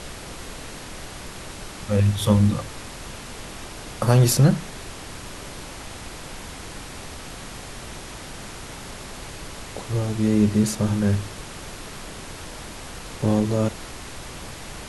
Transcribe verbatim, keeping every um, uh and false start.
Ay, sonunda. Hangisini? Kurabiye yediği sahne. Vallahi